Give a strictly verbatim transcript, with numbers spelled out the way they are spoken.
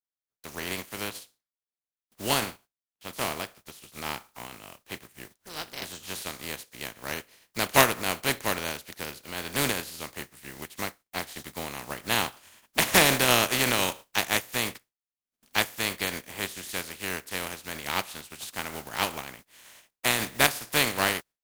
the rating for this. One, Chantal, I like that this was not on uh, pay-per-view. I love that. This is just on E S P N, right? Now, part of now, a big part of that is because Amanda Nunes is on pay-per-view, which might actually be going on right now. And uh, you know, I, I think, I think, and Jesus says it here, Teo has many options, which is kind of what we're outlining. And that's the thing, right?